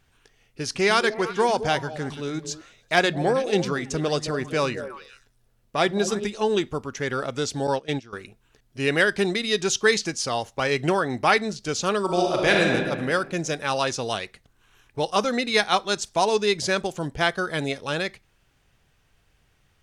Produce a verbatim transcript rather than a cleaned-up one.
His chaotic withdrawal, Packer concludes, added moral injury to military failure. Biden isn't the only perpetrator of this moral injury. The American media disgraced itself by ignoring Biden's dishonorable abandonment of Americans and allies alike. Will other media outlets follow the example from Packer and The Atlantic?